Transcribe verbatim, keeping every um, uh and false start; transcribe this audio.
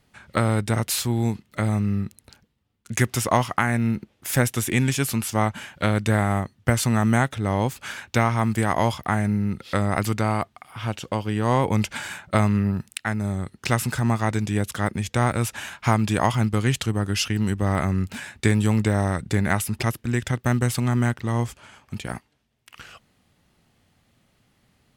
Äh, dazu ähm, gibt es auch ein Fest, das ähnlich ist, und zwar äh, der Bessunger Merklauf. Da haben wir auch ein, äh, also da hat Orion und ähm, eine Klassenkameradin, die jetzt gerade nicht da ist, haben die auch einen Bericht drüber geschrieben, über ähm, den Jungen, der den ersten Platz belegt hat beim Bessunger Merklauf. Und ja.